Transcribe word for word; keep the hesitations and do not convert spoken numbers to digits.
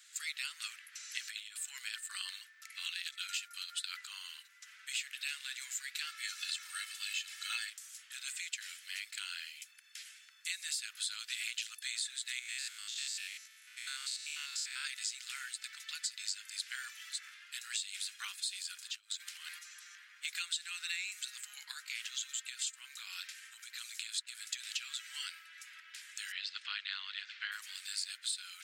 Free download in P D F format from Holly and Ocean Pubs dot com. Be sure to download your free copy of this revelational guide to the future of mankind. In this episode, the Angel of Peace, whose name is Mosai, as he learns the complexities of these parables and receives the prophecies of the Chosen One. He comes to know the names of the four archangels whose gifts from God will become the gifts given to the Chosen One. There is the finality of the parable in this episode.